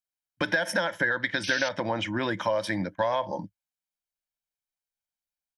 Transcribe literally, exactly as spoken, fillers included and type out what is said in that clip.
But that's not fair because they're not the ones really causing the problem.